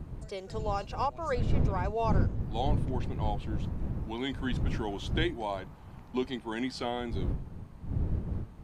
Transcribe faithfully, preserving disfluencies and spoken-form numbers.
to launch Operation Dry Water. Law enforcement officers will increase patrols statewide looking for any signs of